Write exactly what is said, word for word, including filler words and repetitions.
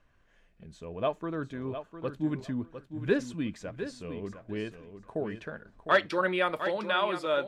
And so, without further ado, so without further let's, ado move into, let's move into this week's episode, this week's episode with Corey Turner. Corey. All right, joining me on the phone right, now is uh,